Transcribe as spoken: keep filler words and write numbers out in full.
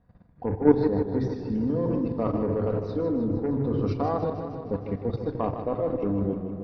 Propose a questi signori di far l'operazione in conto sociale perché fosse fatta a ragione.